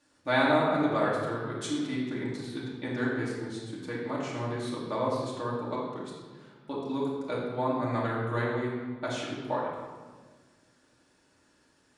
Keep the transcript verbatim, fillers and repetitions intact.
Diana and the barrister were too deeply interested in their business to take much notice of Bella's historical outburst, but looked at one another gravely as she departed.